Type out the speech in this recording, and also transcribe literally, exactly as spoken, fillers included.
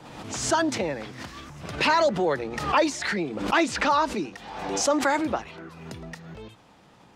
sun tanning, paddleboarding, ice cream, iced coffee. Some for everybody.